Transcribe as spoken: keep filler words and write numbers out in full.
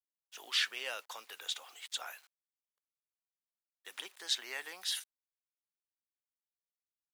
So schwer konnte das doch nicht sein. Der Blick des Lehrlings